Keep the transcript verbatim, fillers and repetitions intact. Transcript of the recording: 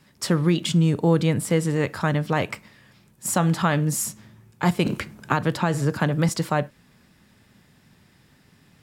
to reach new audiences? Is it kind of like sometimes I think advertisers are kind of mystified?